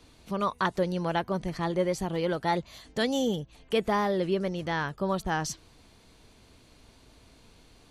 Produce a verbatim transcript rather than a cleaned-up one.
A Toñi Mora, concejal de Desarrollo Local. Toñi, ¿qué tal? Bienvenida, ¿cómo estás?